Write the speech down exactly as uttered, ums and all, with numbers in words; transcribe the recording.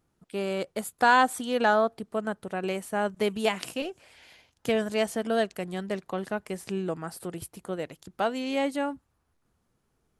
que está así el lado tipo naturaleza de viaje, que vendría a ser lo del Cañón del Colca, que es lo más turístico de Arequipa, diría yo.